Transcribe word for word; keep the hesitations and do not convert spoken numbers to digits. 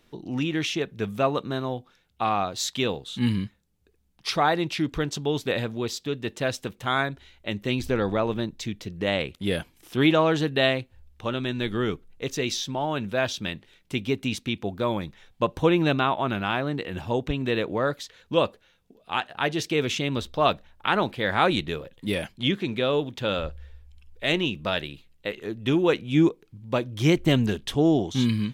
leadership, developmental uh, skills. Mm-hmm. Tried and true principles that have withstood the test of time and things that are relevant to today. Yeah. three dollars a day, put them in the group. It's a small investment to get these people going. But putting them out on an island and hoping that it works, look, I, I just gave a shameless plug. I don't care how you do it. Yeah. You can go to anybody, do what you, but get them the tools. Mm-hmm.